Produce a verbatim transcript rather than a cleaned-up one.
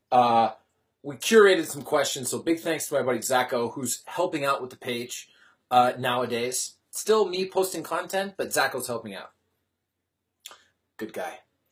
Uh, we curated some questions, so big thanks to my buddy Zacho, who's helping out with the page uh, nowadays. Still me posting content, but Zacho's helping out. Good guy.